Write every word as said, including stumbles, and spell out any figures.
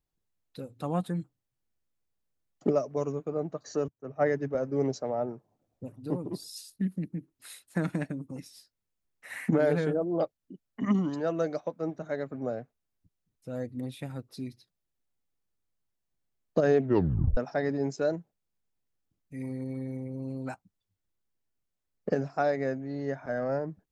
ط- طماطم. لا برضه كده انت خسرت، الحاجة دي بقدونس يا معلم. بقدونس. تمام ماشي. ماشي غير. يلا. يلا اجي احط انت حاجة في دماغك. طيب ماشي حطيت. طيب الحاجة دي انسان؟ إيه لا. الحاجة دي حيوان؟